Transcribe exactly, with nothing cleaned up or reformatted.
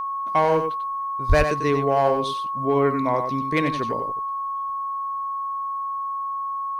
out that the walls were not impenetrable.